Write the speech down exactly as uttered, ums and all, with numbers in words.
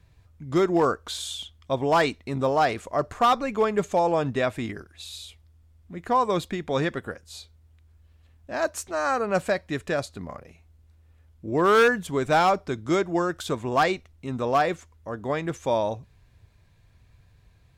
good works of light in the life are probably going to fall on deaf ears. We call those people hypocrites. That's not an effective testimony. Words without the good works of light in the life are going to fall